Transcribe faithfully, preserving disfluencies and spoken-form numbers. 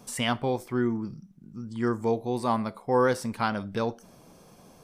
sample through your vocals on the chorus and kind of built